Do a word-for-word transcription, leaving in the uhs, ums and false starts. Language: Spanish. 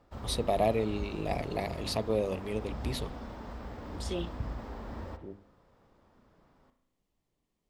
o separar el, la- la- el saco de dormir del piso. Sí.